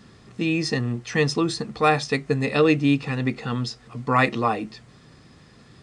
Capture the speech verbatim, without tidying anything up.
these in translucent plastic, then the L E D kind of becomes a bright light.